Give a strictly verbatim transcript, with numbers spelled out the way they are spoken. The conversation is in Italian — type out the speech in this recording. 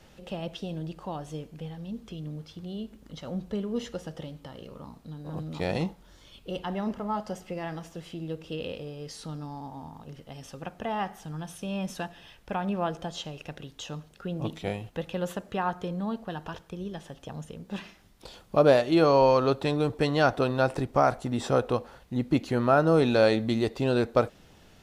che è pieno di cose veramente inutili, cioè un peluche costa trenta euro. Non, non, ok. No. E abbiamo provato a spiegare al nostro figlio che sono, è sovrapprezzo, non ha senso, eh, però ogni volta c'è il capriccio, quindi Ok. perché lo sappiate, noi quella parte lì la saltiamo sempre. Vabbè, io lo tengo impegnato in altri parchi, di solito gli picchio in mano il, il bigliettino del parco